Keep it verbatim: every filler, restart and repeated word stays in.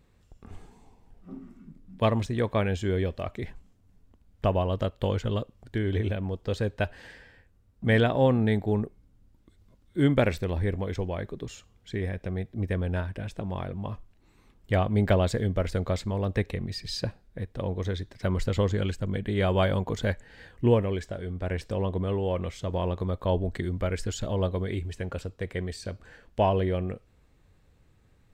varmasti jokainen syö jotakin tavalla tai toisella tyylillä, mutta se, että meillä on niin kuin ympäristöllä on hirmo iso vaikutus siihen, että mi- miten me nähdään sitä maailmaa ja minkälaisen ympäristön kanssa me ollaan tekemisissä, että onko se sitten tämmöistä sosiaalista mediaa vai onko se luonnollista ympäristöä, ollaanko me luonnossa vai ollaanko me kaupunkiympäristössä, ollaanko me ihmisten kanssa tekemissä paljon